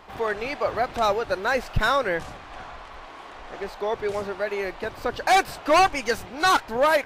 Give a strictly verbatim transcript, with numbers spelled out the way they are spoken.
for a knee, but Reptile with a nice counter. I guess Scorpion wasn't ready to get such, and Scorpion gets knocked right